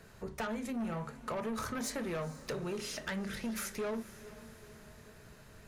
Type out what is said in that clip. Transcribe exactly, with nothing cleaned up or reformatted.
O dau finiog goruwch naturiol, dywyll, anghrifftio